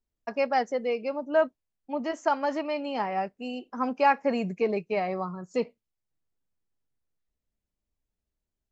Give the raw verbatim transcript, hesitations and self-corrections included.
के पैसे देंगे मतलब। मुझे समझ में नहीं आया कि हम क्या खरीद के लेके आए वहां से।